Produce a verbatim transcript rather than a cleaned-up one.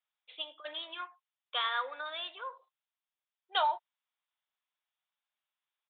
¿Cinco niños, cada uno de ellos? No.